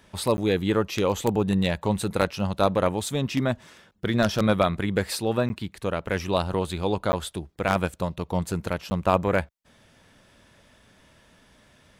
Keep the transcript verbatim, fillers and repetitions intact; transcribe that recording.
oslavuje výročie oslobodenia koncentračného tábora vo Osvienčime. Prinášame vám príbeh Slovenky, ktorá prežila hrôzy holokaustu práve v tomto koncentračnom tábore.